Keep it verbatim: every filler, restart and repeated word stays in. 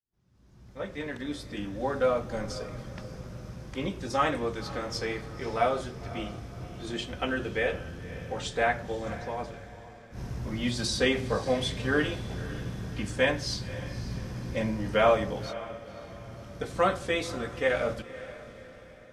I'd like to introduce the War Dog gun safe. The unique design about this gun safe, it allows it to be positioned under the bed or stackable in a closet. We use this safe for home security, defense, and your valuables. The front face of the, of the